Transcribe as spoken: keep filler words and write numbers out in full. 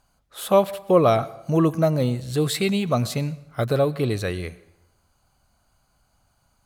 सफ्टबलआ मुलुगनाङै जौसे नि बांसिन हादोराव गेलेजायो।